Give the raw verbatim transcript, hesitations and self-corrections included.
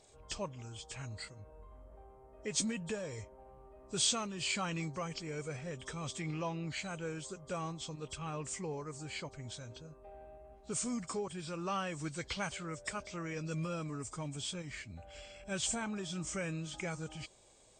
Toddler's tantrum. It's midday. The sun is shining brightly overhead, casting long shadows that dance on the tiled floor of the shopping centre. The food court is alive with the clatter of cutlery and the murmur of conversation, as families and friends gather to